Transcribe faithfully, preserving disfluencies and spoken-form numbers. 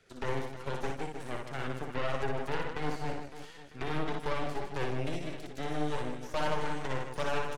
Those because they didn't have time to go out. They were very busy doing the things that they needed to do and following their plans.